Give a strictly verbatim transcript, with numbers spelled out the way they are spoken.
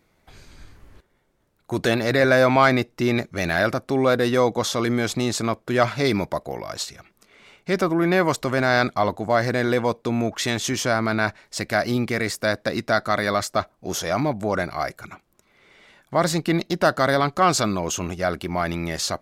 Kuten edellä jo mainittiin, Venäjältä tulleiden joukossa oli myös niin sanottuja heimopakolaisia. Heitä tuli Neuvosto-Venäjän alkuvaiheiden levottomuuksien sysäämänä sekä Inkeristä että Itä-Karjalasta useamman vuoden aikana. Varsinkin Itä-Karjalan kansannousun jälkimainingeissa